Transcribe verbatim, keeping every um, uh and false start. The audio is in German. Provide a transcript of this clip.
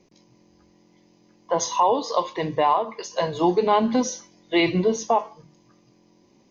Das Haus auf dem Berg ist ein sogenanntes „redendes Wappen“.